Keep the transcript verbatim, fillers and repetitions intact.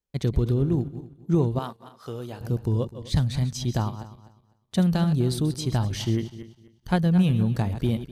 带着伯多禄、若望和雅各伯上山祈祷。正当耶稣祈祷时，他的面容改变，